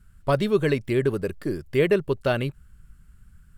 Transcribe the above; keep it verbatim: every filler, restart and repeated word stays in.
பதிவுகளைத் தேடுவதற்கு தேடல் பொத்தானைப்